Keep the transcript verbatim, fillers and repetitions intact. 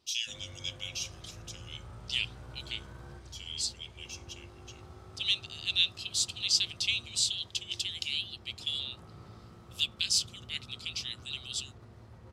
So you're the one that bench strength for two A? Yeah, okay. So that's for the national championship. I mean, and then post twenty seventeen, you saw Tua Tagovailoa become the best quarterback in the country at running those